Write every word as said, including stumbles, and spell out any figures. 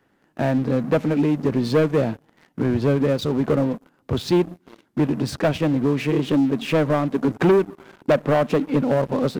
And uh, definitely the reserve there, we reserve there. So we're going to proceed with the discussion, negotiation with Chevron to conclude that project in order for us